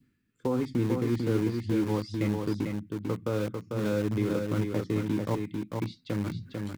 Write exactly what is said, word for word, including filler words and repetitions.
For his military service, he was sent to the Propeller Development Facility of Ischungen.